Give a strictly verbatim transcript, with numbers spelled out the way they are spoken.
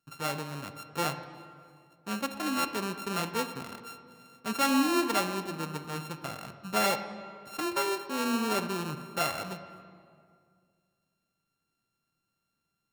writing enough books, and this kind of into my business. And so I knew that I needed to diversify. But sometimes when you are being fed,